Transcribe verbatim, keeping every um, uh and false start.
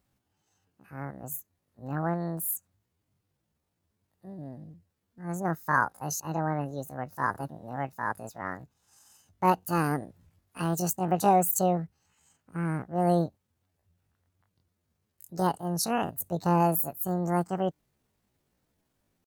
Um, there's no one's... Mm, well, there's no fault. I, sh I don't want to use the word fault. I think the word fault is wrong. But um, I just never chose to uh, really get insurance because it seemed like every